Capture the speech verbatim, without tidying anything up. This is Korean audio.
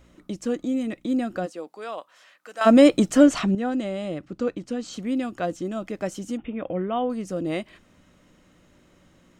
이천이 년까지였고요. 그 다음에 이천삼 년에부터 이천십이 년까지는 그러니까 시진핑이 올라오기 전에